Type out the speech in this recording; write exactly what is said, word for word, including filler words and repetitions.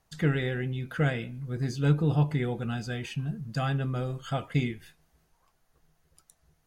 career in Ukraine with his local hockey organization Dynamo Kharkiv.